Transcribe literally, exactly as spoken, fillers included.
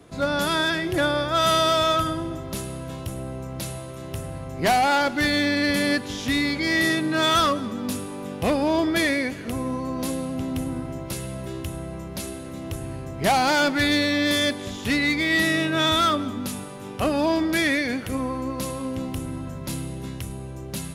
Sayang Gabit siginam umihu Gabit siginam umihu